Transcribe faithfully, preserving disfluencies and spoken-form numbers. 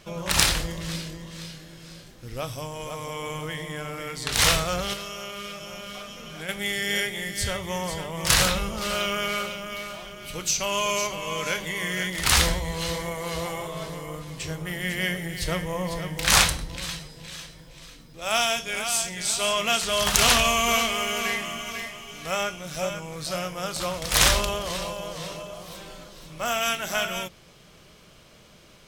رهایی از من نمیتوانم، تو چاره ای کن که میتوانم. بعد سی سال از آزاری من هنوزم از آزار، من هنوز